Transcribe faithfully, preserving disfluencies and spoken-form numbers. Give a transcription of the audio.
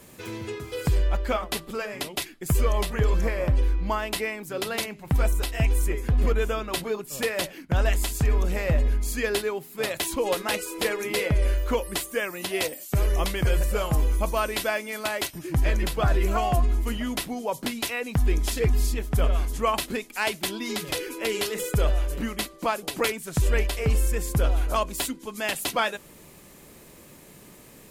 I can't complain, it's all real here. Mind games are lame, Professor Exit, put it on a wheelchair. Now let's chill here, she a little fair, tall, nice stereo. Caught me staring, yeah, I'm in a zone. Her body banging like anybody home. For you, boo, I'll be anything, shape shifter. Draft pick, Ivy League, A-lister. Beauty, body, brains, a straight A-sister. I'll be Superman, Spider